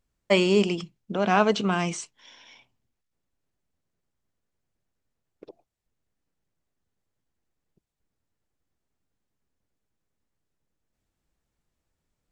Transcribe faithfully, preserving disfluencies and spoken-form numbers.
ele, adorava demais.